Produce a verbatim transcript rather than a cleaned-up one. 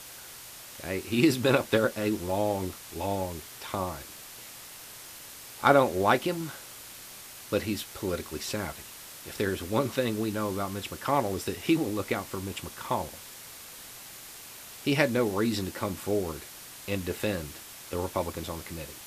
Okay? He has been up there a long, long time. I don't like him, but he's politically savvy. If there's one thing we know about Mitch McConnell is that he will look out for Mitch McConnell. He had no reason to come forward and defend the Republicans on the committee.